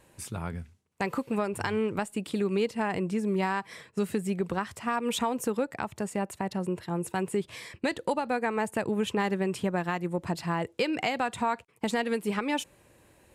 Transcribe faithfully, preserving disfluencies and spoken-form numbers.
Lage. Dann gucken wir uns an, was die Kilometer in diesem Jahr so für Sie gebracht haben. Schauen zurück auf das Jahr zweitausenddreiundzwanzig mit Oberbürgermeister Uwe Schneidewind hier bei Radio Wuppertal im Elber Talk. Herr Schneidewind, Sie haben ja